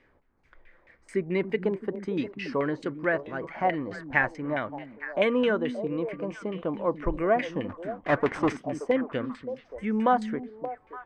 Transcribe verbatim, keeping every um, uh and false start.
Significant fatigue, shortness of breath, lightheadedness, passing out, any other significant symptom or progression of existing symptoms, you must re-